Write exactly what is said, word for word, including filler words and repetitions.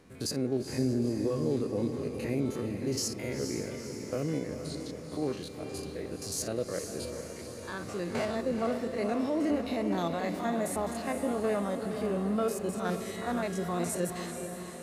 sustainable pens in the world at one point came from this area, Birmingham. It's a gorgeous place to be, to celebrate this. Absolutely, and I think one of the things, I'm holding a pen now, but I find myself typing away on my computer most of the time and my devices.